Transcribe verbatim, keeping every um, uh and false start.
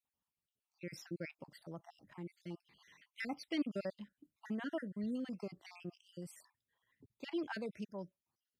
here's some great books to look at kind of thing. That's been good. Another really good thing is getting other people